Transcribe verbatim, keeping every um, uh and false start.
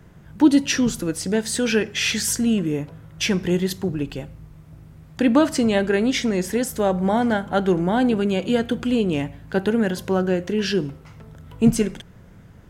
будет чувствовать себя все же счастливее, чем при республике. Прибавьте неограниченные средства обмана, одурманивания и отупления, которыми располагает режим. Интеллектуальный